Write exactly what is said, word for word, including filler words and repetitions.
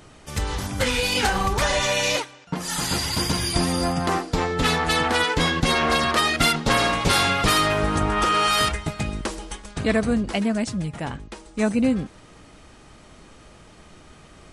여러분 안녕하십니까? 여기는